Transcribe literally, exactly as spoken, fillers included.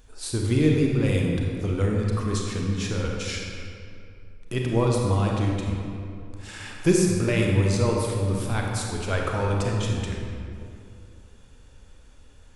severely blamed the learned Christian Church. It was my duty. This blame results from the facts which I call attention to.